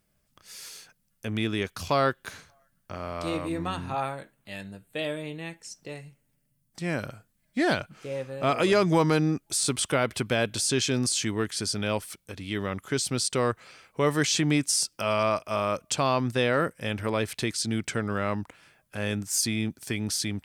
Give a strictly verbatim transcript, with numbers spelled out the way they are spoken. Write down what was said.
Emilia Clarke. Um, Gave you my heart, and the very next day. Yeah. Yeah. Uh, a young woman subscribed to bad decisions. She works as an elf at a year-round Christmas store. However, she meets uh, uh, Tom there, and her life takes a new turnaround, and see, things seem